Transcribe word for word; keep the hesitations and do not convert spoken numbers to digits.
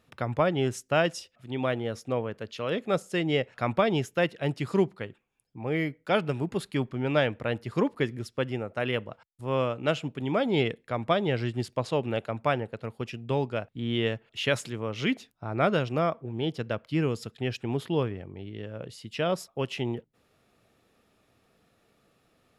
компании стать, внимание, снова этот человек на сцене, компании стать антихрупкой. Мы в каждом выпуске упоминаем про антихрупкость господина Талеба. В нашем понимании компания, жизнеспособная компания, которая хочет долго и счастливо жить, она должна уметь адаптироваться к внешним условиям. И сейчас очень